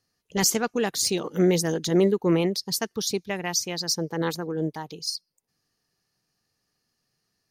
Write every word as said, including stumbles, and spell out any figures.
La seva col·lecció, amb més de dotze mil documents, ha estat possible gràcies a centenars de voluntaris.